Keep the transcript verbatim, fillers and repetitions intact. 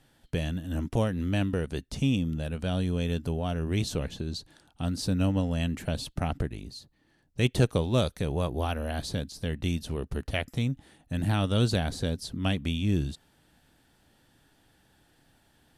been an important member of a team that evaluated the water resources on Sonoma Land Trust properties. They took a look at what water assets their deeds were protecting and how those assets might be used.